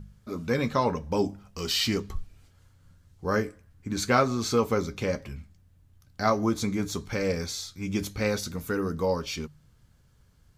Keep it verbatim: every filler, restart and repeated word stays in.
They didn't call it a boat, a ship, right? He disguises himself as a captain, outwits and gets a pass. He gets past the Confederate guard ship.